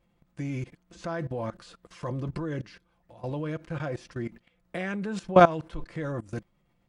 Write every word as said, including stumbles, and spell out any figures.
the sidewalks from the bridge all the way up to High Street, and as well took care of the